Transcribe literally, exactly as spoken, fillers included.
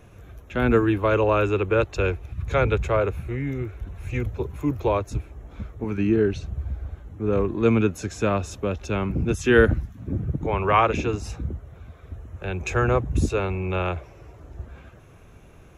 trying to revitalize it a bit. I've kind of tried a few food, food plots over the years without limited success, but um, this year going radishes and turnips and uh,